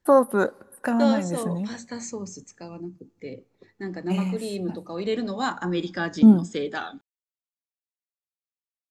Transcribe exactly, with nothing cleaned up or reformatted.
ソース使わないんですそうそう、ね。パスタソース使わなくて、なんか生クえー、すリームとかを入れるのはアメリカ人のうん。せいだ